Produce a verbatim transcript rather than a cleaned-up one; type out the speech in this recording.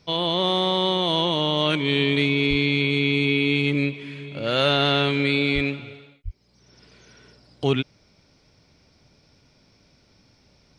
الضالين آمين. قل